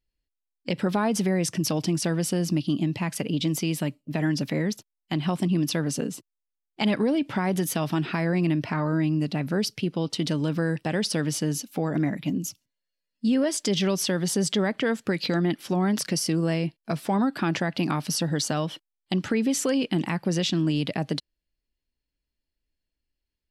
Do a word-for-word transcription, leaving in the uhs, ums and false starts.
It provides various consulting services, making impacts at agencies like Veterans Affairs and Health and Human Services. And it really prides itself on hiring and empowering the diverse people to deliver better services for Americans. U S Digital Services Director of Procurement Florence Casule, a former contracting officer herself, and previously an acquisition lead at the